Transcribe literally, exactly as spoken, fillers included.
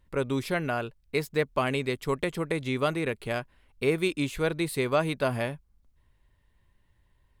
ਪ੍ਰਦੂਸ਼ਣ ਨਾਲ ਇਸ ਦੇ ਪਾਣੀ ਦੇ ਛੋਟੇ ਛੋਟੇ ਜੀਵਾਂ ਦੀ ਰੱਖਿਆ, ਇਹ ਵੀ ਈਸ਼ਵਰ ਦੀ ਸੇਵਾ ਹੀ ਤਾਂ ਹੈ।